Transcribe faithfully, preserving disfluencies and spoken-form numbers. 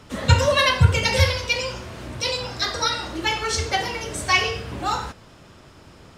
Pagkahuman na po, kaya daghan kaning kaning ato ang divine worship, daghan kaning style, no?